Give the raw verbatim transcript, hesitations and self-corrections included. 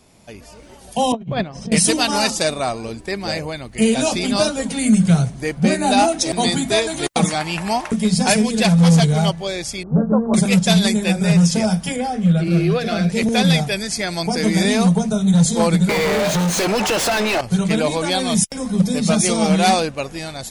Bueno, el tema no es cerrarlo, el tema es bueno que el, el casino de clínica. dependa del de organismo. Hay muchas cosas que uno puede decir, porque está en la intendencia. Y bueno, está en la intendencia de Montevideo, porque hace muchos años que los gobiernos del Partido Colorado y del Partido Nacional